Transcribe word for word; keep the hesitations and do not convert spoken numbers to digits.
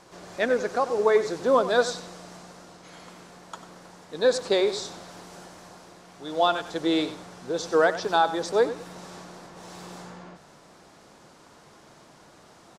And there's a couple of ways of doing this. In this case, we want it to be this direction, obviously.